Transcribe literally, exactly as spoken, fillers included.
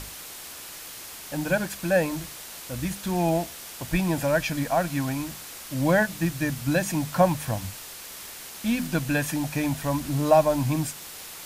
And Rebbe explained that these two opinions are actually arguing where did the blessing come from. If the blessing came from Lavan himself,